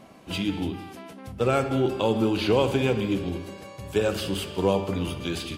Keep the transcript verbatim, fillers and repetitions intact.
Digo, trago ao meu jovem amigo versos próprios deste